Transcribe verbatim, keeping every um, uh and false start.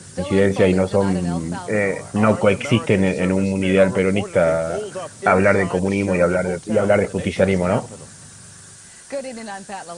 disidencia y no son, eh, no coexisten en, en un ideal peronista hablar de comunismo y hablar de, y hablar de justicialismo, ¿no?